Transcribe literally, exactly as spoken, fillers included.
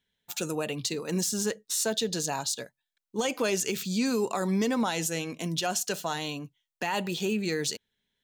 after the wedding too. And this is a, such a disaster. Likewise, if you are minimizing and justifying bad behaviors